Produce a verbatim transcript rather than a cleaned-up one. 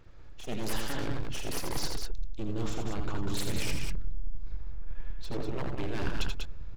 She has had, she says, enough of my conversation. So it would not be that.